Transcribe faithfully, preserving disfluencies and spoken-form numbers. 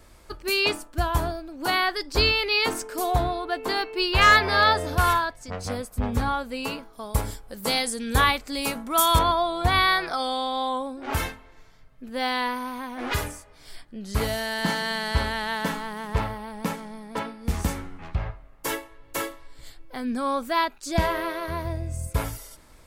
Peace bound where the gin is cold, but the piano's hot. It's just another hall where there's a nightly brawl, and all that's jazz, and all that jazz.